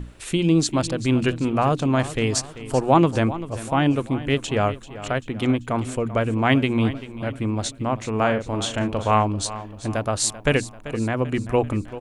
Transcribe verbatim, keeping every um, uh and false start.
Feelings must have been written large on my face, for one of them, a fine-looking patriarch, tried to give me comfort by reminding me that we must not rely upon strength of arms, and that our spirit could never be broken